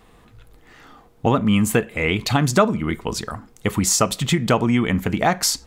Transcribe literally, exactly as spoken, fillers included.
Well, it means that A times W equals zero. If we substitute W in for the x,